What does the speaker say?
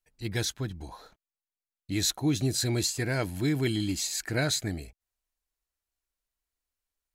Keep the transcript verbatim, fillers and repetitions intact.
и Господь Бог. Из кузницы мастера вывалились с красными,